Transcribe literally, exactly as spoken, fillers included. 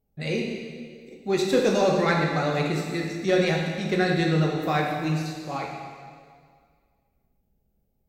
an eight, which took a lot of grinding, by the way, because you only have to, you can only do the level five at least like